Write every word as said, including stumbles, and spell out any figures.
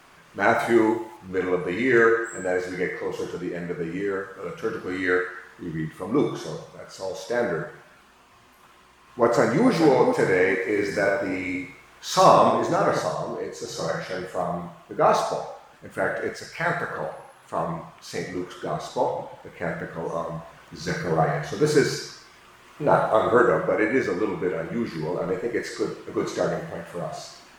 Matthew, middle of the year, and as we get closer to the end of the year, the liturgical year, we read from Luke, so that's all standard. What's unusual today is that the psalm is not a psalm, it's a selection from the gospel. In fact, it's a canticle from Saint Luke's gospel, the canticle of Zechariah. So this is not unheard of, but it is a little bit unusual, and I think it's good, a good starting point for us